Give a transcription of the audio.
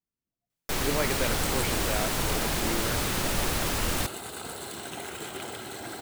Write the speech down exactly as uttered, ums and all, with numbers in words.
We want to get that portions out a little bit smoother.